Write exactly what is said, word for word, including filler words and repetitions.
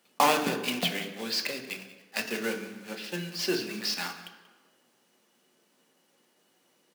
either entering or escaping at the rim with a thin sizzling sound.